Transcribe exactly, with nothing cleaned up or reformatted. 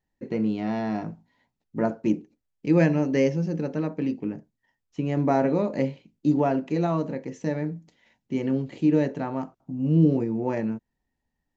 que tenía Brad Pitt. Y bueno, de eso se trata la película. Sin embargo, es igual que la otra, que Seven, tiene un giro de trama muy bueno.